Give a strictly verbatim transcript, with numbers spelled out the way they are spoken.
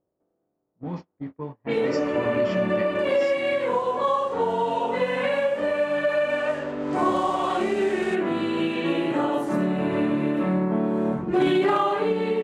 Most people have this correlation backwards.